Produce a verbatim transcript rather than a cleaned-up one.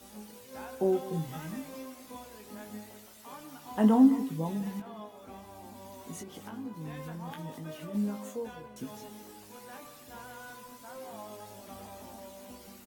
Open hand. En dan het wangen zich aandoen wanneer je een glimlach voor je ziet.